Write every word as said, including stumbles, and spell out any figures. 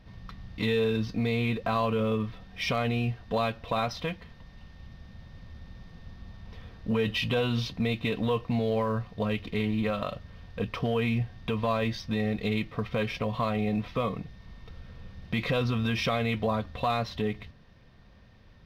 is made out of shiny black plastic, which does make it look more like a, uh, a toy device than a professional high-end phone. Because of the shiny black plastic,